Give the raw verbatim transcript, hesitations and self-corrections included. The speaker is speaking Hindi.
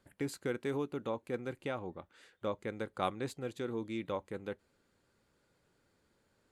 प्रैक्टिस करते हो तो डॉग के अंदर क्या होगा, डॉग के अंदर कामनेस नर्चर होगी, डॉग के अंदर